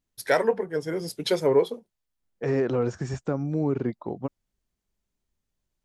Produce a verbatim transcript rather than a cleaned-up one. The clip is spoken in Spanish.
buscarlo porque en serio se escucha sabroso. Eh, la verdad es que sí está muy rico. Bueno,